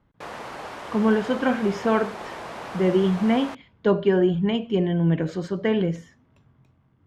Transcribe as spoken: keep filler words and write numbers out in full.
Como los otros resorts de Disney, Tokyo Disney tiene numerosos hoteles.